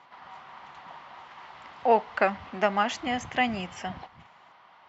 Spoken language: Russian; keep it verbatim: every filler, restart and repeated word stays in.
окко домашняя страница